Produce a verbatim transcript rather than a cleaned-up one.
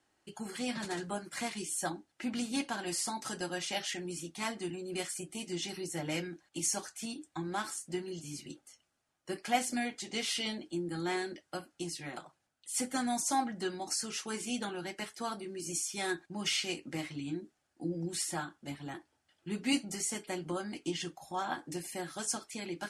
Découvrir un album très récent, publié par le Centre de recherche musicale de l'Université de Jérusalem et sorti en mars deux mille dix-huit. The Klezmer Tradition in the Land of Israel. C'est un ensemble de morceaux choisis dans le répertoire du musicien Moshe Berlin, ou Moussa Berlin. Le but de cet album est, je crois, de faire ressortir les particularités